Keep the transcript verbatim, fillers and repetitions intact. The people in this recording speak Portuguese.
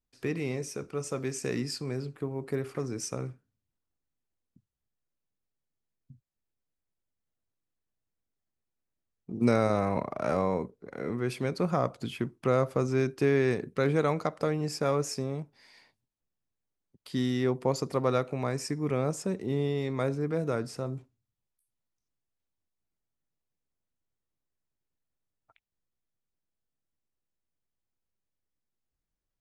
experiência pra saber se é isso mesmo que eu vou querer fazer, sabe? Não, é o é um investimento rápido, tipo, pra fazer ter, para gerar um capital inicial assim que eu possa trabalhar com mais segurança e mais liberdade, sabe?